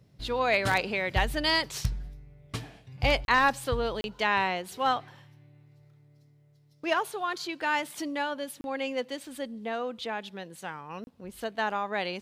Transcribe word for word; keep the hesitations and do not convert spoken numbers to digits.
joy right here, doesn't it? It absolutely does. Well, we also want you guys to know this morning that this is a no judgment zone. We said that already,